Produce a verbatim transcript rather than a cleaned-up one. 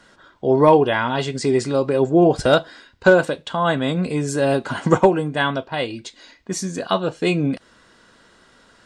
or roll down. As you can see, there's a little bit of water. Perfect timing is uh, kind of rolling down the page. This is the other thing.